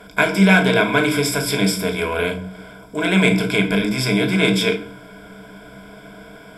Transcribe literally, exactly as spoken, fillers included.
Al di là della manifestazione esteriore, un elemento che per il disegno di legge